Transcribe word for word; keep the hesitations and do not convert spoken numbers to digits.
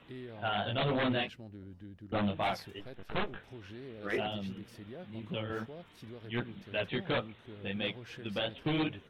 Uh, another one that on the box is the cook. Right? Um, these are your, that's your cook. They make the best food.